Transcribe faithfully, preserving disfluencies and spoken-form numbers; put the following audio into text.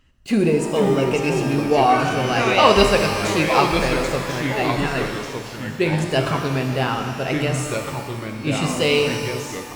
two days old, like it needs to be washed, or like, oh, there's like a cheap outfit or something like that. You just like brings the compliment down. But I guess you should say